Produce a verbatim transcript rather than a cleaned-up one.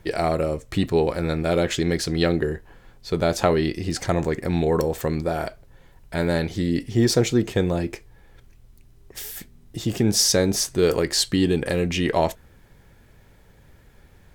out of people, and then that actually makes him younger. So that's how he he's kind of like immortal from that. And then he he essentially can like f- he can sense the like speed and energy off.